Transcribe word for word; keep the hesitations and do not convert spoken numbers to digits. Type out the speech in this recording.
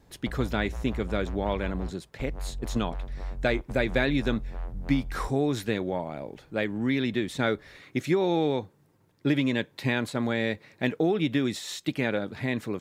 It's because they think of those wild animals as pets. It's not. They they value them because they're wild. They really do. So if you're living in a town somewhere and all you do is stick out a handful of